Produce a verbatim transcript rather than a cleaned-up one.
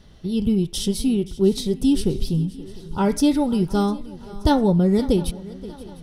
益率持续维持低水平，而接种率高，但我们仍得